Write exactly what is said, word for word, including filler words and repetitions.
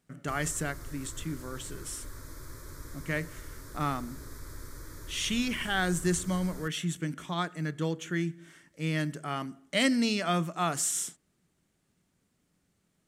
dissect these two verses. Okay? Um, she has this moment where she's been caught in adultery, and um, any of us